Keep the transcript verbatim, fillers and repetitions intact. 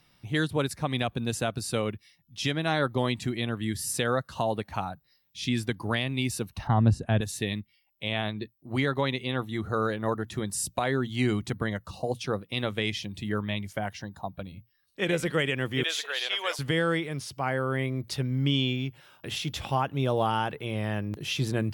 Here's what is coming up in this episode. Jim and I are going to interview Sarah Caldicott. She's the grandniece of Thomas Edison, and we are going to interview her in order to inspire you to bring a culture of innovation to your manufacturing company. It is a great interview. It is a great interview. She was very inspiring to me. She taught me a lot, and she's an